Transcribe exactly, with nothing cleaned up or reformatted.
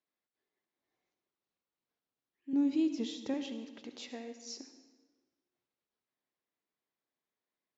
Ну видишь, даже не включается.